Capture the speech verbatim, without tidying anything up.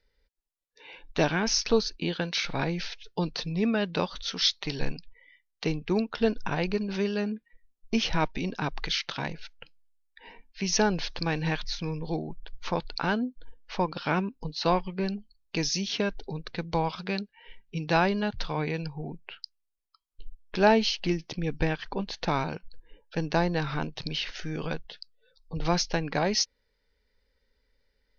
der rastlos irrend schweift und nimmer doch zu stillen, den dunklen Eigenwillen, ich hab ihn abgestreift. Wie sanft mein Herz nun ruht, fortan vor Gram und Sorgen, gesichert und geborgen in deiner treuen Hut. Gleich gilt mir Berg und Tal, wenn deine Hand mich führet, und was dein Geist